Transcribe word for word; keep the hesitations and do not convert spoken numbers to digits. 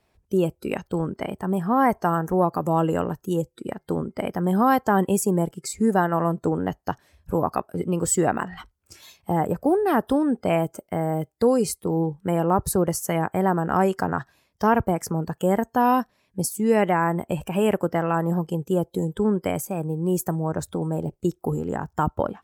tiettyjä tunteita. Me haetaan ruokavaliolla tiettyjä tunteita. Me haetaan esimerkiksi hyvän olon tunnetta ruoka, niin kuin syömällä. Ja kun nämä tunteet toistuu meidän lapsuudessa ja elämän aikana tarpeeksi monta kertaa, me syödään, ehkä herkutellaan johonkin tiettyyn tunteeseen, niin niistä muodostuu meille pikkuhiljaa tapoja.